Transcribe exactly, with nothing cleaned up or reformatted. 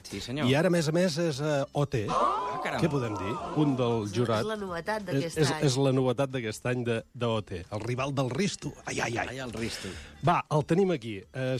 Sí, senyor. I ara, a més a més, és uh, O T. Ah, què podem dir? Un del jurat. És la novetat d'aquest any. És, és la novetat d'aquest any de, de O T. El rival del Risto. Ai, ai, ai. Ai, el Risto. Va, el tenim aquí. Uh,